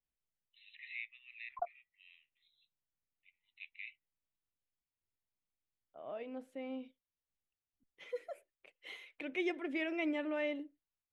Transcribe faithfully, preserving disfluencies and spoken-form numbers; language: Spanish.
Ay, no sé. Creo que yo prefiero engañarlo a él.